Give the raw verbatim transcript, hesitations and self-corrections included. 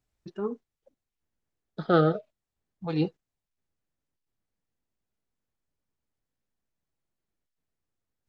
तो हाँ, बोलिए।